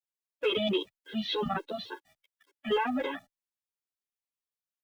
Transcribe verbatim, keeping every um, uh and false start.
perenne, rizomatosa, glabra,